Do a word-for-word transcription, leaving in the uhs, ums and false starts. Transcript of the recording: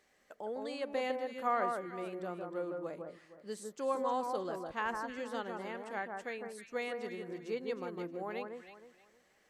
Only abandoned cars remained on the roadway. The storm also left passengers on an Amtrak train stranded in Virginia Monday morning.